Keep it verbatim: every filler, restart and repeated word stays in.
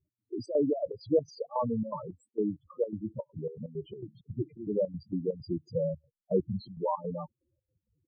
So yeah, the Swiss Army knife is crazy popular in the British, particularly the ones who wanted to open some wine up